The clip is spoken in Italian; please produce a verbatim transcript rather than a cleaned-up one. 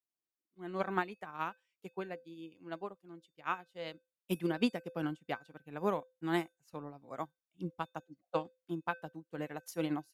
una normalità che è quella di un lavoro che non ci piace e di una vita che poi non ci piace, perché il lavoro non è solo lavoro, impatta tutto, impatta tutto, le relazioni, il nos